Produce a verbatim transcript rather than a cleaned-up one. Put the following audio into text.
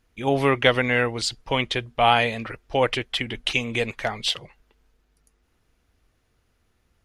The Over-Governor was appointed by and reported to the King and Council.